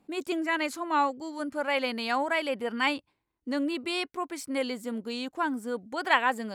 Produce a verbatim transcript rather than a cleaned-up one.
Meeting जानाय समाव गुबुनफोर रायलायनायाव रायलायदेरनाय नोंनि बे प्रफेशनेलिज्म गैयैखौ आं जोबोद रागा जोङो!